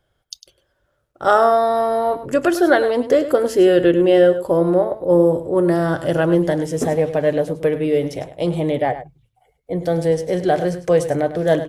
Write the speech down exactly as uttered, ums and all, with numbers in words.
Ah, yo personalmente considero el miedo como o, una herramienta necesaria para la supervivencia en general. Entonces es la respuesta natural